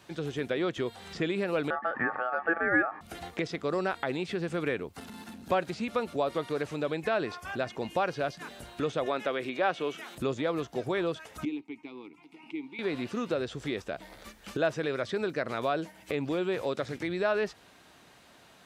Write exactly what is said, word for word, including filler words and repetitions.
mil novecientos ochenta y ocho se elige anualmente, que se corona a inicios de febrero. Participan cuatro actores fundamentales: las comparsas, los aguantavejigazos, los diablos cojuelos y el espectador, quien vive y disfruta de su fiesta. La celebración del carnaval envuelve otras actividades